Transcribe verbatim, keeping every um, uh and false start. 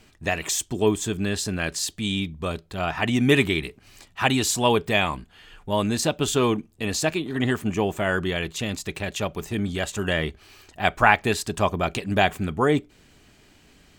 that explosiveness and that speed, but uh, how do you mitigate it? How do you slow it down? Well, in this episode, in a second, you're going to hear from Joel Farabee. I had a chance to catch up with him yesterday at practice to talk about getting back from the break.